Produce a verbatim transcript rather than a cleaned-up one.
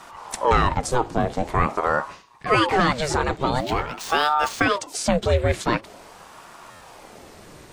No, it's not political catheter. Preconscious unapologetic. The felt simply reflect